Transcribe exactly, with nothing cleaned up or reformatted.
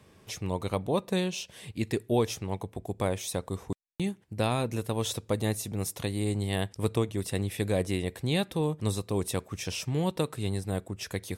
очень много работаешь, и ты очень много покупаешь всякой хуйни, да, для того, чтобы поднять себе настроение. В итоге у тебя нифига денег нету, но зато у тебя куча шмоток, я не знаю, куча каких